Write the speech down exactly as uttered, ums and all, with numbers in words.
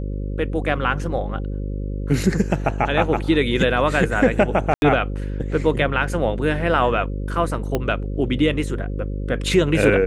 เป็นโปรแกรมล้างสมองอะอันนี้ผมคิดอย่างนี้เลยนะว่าการศึกษาคือแบบเป็นโปรแกรมล้างสมองเพื่อให้เราแบบเข้าสังคมแบบโอบิเดียนที่สุดอะแบบแบบเชื่องที่สุดอะ